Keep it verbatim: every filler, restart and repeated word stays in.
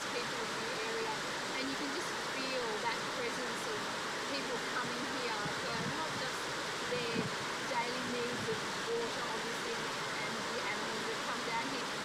people in the area, and you can just feel that presence of people coming here for not just their daily needs of water, obviously, and the animals that come down here,